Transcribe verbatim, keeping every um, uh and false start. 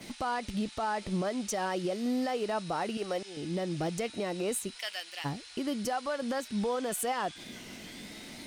Pot ಗಿಪಾಟ್ ಮಂಚ ಎಲ್ಲ ಇರೋ ಬಾಡಿಗೆ ಮನಿ ನನ್ ಬಜೆಟ್ನ್ಯಾಗೆ ಸಿಕ್ಕದಂದ್ರ ಇದು ಜಬರ್ದಸ್ತ್ ಬೋನಸ್ಸೇ ಆತ್.